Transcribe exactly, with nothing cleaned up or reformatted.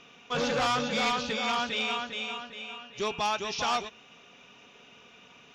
मशराफी सिलानी जो बादशाह